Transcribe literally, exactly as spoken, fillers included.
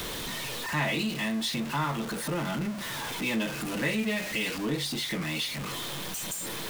Hij en syn aardlike freonen wiene wrede, egoïstyske minsken.